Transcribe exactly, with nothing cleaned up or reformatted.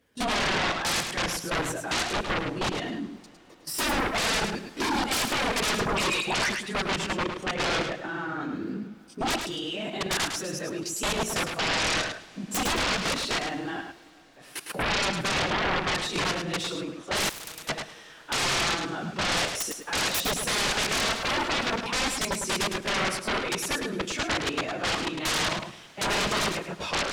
email address was uh, April Whedon. So, um, to originally played um, Nikki in the episodes that we've seen so far, did audition for the role that she had initially played. Um, but uh, she said, I don't know casting stated that there was quite a certain maturity about me now, and I didn't get the part.